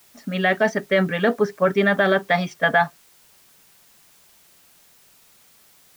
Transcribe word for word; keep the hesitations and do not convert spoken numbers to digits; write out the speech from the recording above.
millega septembri lõpu spordinädalat tähistada.